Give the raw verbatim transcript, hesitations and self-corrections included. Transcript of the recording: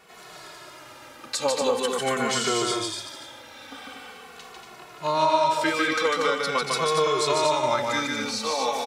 Top left corner shows. Oh, feeling going back to my toes. Oh my goodness. Oh.